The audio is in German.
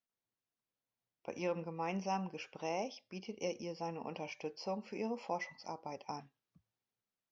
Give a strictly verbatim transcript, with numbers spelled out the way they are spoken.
Bei ihrem gemeinsamen Gespräch bietet er ihr seine Unterstützung für ihre Forschungsarbeit an.